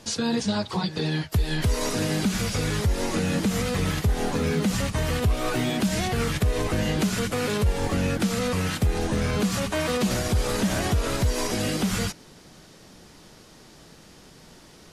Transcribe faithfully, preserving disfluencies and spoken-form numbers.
Said it's not quite there, there, there, there, there.